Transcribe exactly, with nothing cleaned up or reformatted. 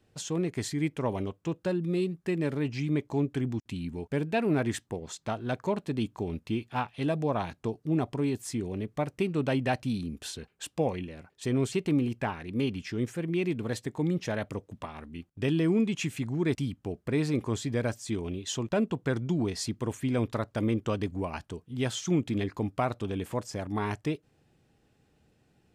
persone che si ritrovano totalmente nel regime contributivo. Per dare una risposta, la Corte dei Conti ha elaborato una proiezione partendo dai dati I N P S. Spoiler: se non siete militari, medici o infermieri dovreste cominciare a preoccuparvi. Delle undici figure tipo prese in considerazione, soltanto per due si profila un trattamento adeguato: gli assunti nel comparto delle forze armate